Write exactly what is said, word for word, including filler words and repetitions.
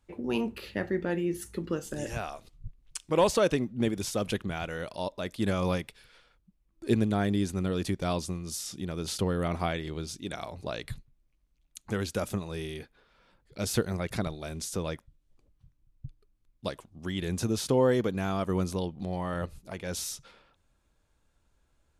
wink, everybody's complicit. Yeah. But also I think maybe the subject matter, like, you know, like in the nineties and then the early two thousands, you know, the story around Heidi was, you know, like there was definitely a certain like kind of lens to like, like read into the story. But now everyone's a little more, I guess,